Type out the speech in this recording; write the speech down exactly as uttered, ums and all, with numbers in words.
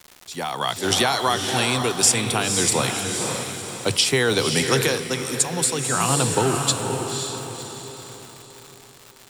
yacht rock. There's yacht rock playing, but at the same time, there's like a chair that would make like a like it's almost like you're on a boat.